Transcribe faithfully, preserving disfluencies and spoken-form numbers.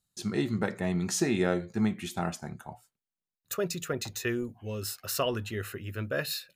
from EvenBet Gaming C E O Dmitry Starostenkov. twenty twenty-two was a solid year for EvenBet,